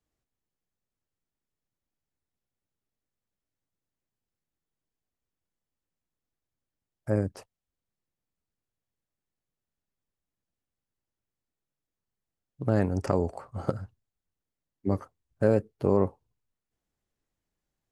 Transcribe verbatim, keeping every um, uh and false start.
Evet. Aynen tavuk. Bak. Evet doğru.